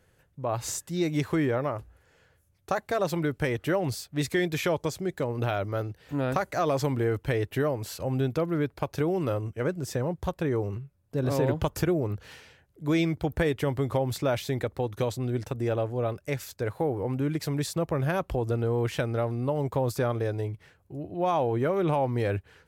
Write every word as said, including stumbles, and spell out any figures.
bara steg i skyarna. Tack alla som blev Patreons. Vi ska ju inte tjata så mycket om det här, men Nej. tack alla som blev Patreons. Om du inte har blivit patronen, jag vet inte, säger man Patreon? Eller säger ja. du patron? Gå in på patreon punkt com slash synkatpodcast om du vill ta del av våran eftershow. Om du liksom lyssnar på den här podden nu och känner av någon konstig anledning, wow, jag vill ha mer,